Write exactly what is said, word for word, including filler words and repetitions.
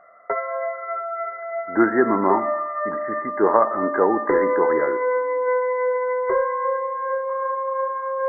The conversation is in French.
Deuxièmement, il suscitera un chaos territorial.